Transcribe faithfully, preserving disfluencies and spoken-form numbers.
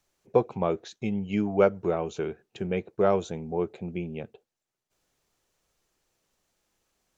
Bookmarks in uWeb Browser to make browsing more convenient.